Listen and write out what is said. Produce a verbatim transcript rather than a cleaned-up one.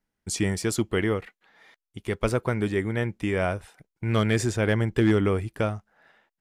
conciencia superior. ¿Y qué pasa cuando llega una entidad no necesariamente biológica